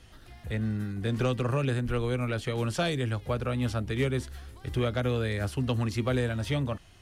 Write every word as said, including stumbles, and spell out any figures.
en, dentro de otros roles dentro del gobierno de la Ciudad de Buenos Aires. Los cuatro años anteriores estuve a cargo de asuntos municipales de la Nación con